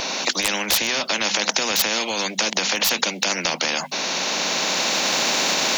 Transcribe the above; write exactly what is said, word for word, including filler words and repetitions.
li anuncia en efecte la seva voluntat de fer-se cantant d'òpera.